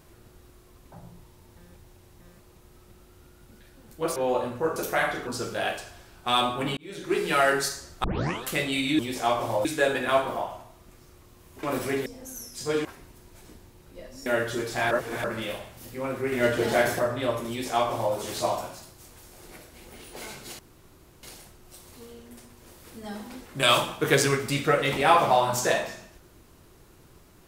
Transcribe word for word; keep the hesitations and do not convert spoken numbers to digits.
What's the importance of practicals of that? Um, when you use Grignards, um, can you use, use alcohol? Use them in alcohol. You want a Grignard? Yes. Suppose you yes. Grignard to attack a carbonyl. If you want a Grignard to attack a carbonyl, can you use alcohol as your solvent? No. No, because it would deprotonate the alcohol instead.